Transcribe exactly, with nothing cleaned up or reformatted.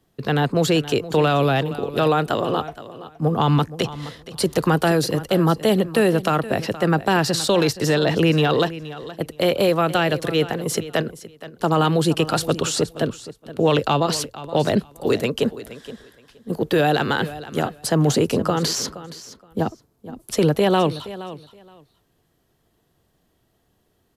että musiikki tulee olemaan niin kuin jollain tavalla mun ammatti. Mutta sitten kun mä tajusin, että en mä ole tehnyt töitä tarpeeksi, että en mä pääse solistiselle linjalle, että ei, ei vaan taidot riitä, niin sitten tavallaan musiikkikasvatus sitten puoli avasi oven kuitenkin niin kuin työelämään ja sen musiikin kanssa. Ja sillä tiellä ollaan.